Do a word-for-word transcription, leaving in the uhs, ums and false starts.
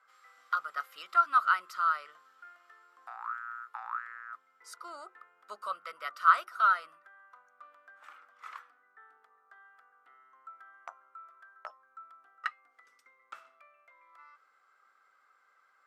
Aber da fehlt doch noch ein Teil. Scoop, wo kommt denn der Teig rein?